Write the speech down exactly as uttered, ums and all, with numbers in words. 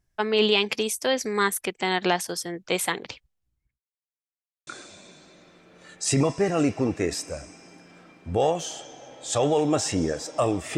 Familia en Cristo es más que tener lazos en- de sangre. Simó Pere li contesta: Vós sou el Messies, el fill